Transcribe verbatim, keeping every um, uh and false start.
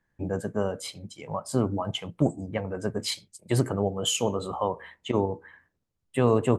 的这个情节哇，是完全不一样的这个情景，就是可能我们说的时候就就就